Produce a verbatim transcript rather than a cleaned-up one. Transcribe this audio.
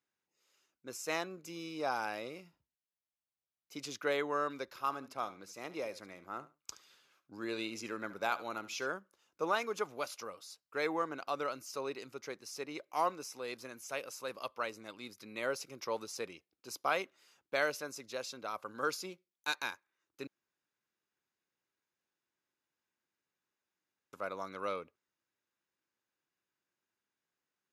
Missandei teaches Grey Worm the common tongue. Missandei is her name, huh? Really easy to remember that one, I'm sure. The language of Westeros. Grey Worm and other Unsullied infiltrate the city, arm the slaves, and incite a slave uprising that leaves Daenerys in control of the city. Despite Barristan's suggestion to offer mercy, uh-uh. Daenerys right along the road.